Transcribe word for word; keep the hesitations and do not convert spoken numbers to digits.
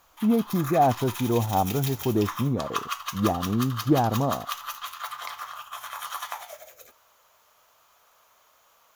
یه چیز اساسی رو همراه خودش میاره، یعنی گرما.